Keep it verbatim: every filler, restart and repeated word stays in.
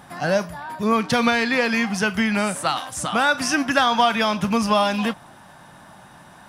Hələ bunu köməkli eləyib bizə bir növ. Sağ ol, sağ ol. Mənə bizim bir dənə varyantımız var indi.